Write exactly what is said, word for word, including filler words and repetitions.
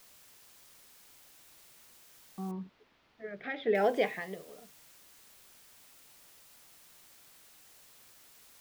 哦，是开始了解韩流了。